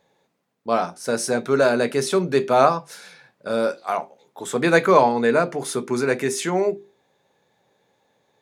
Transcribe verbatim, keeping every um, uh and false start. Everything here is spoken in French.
Voilà, ça c'est un peu la, la question de départ. Euh, alors, qu'on soit bien d'accord, on est là pour se poser la question